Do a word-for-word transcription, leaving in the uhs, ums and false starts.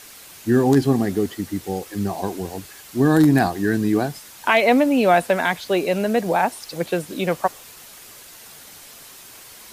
You're always one of my go-to people in the art world. Where are you now? You're in the U S? I am in the U S. I'm actually in the Midwest, which is, you know, probably